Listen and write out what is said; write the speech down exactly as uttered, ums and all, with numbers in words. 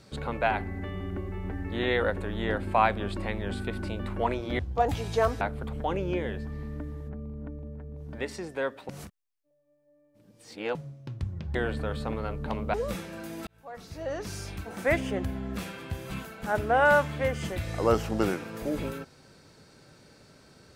Just come back year after year, five years, ten years, fifteen, twenty years. Bungee jump. Back for twenty years. This is their plan. See you. Here's there are some of them coming back. Horses. Fishing. I love fishing. I love swimming in the pool.